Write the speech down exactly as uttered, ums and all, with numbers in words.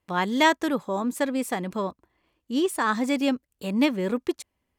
വല്ലാത്തൊരു home service അനുഭവം; ഈ സാഹചര്യം എന്നെ വെറുപ്പിച്ചു.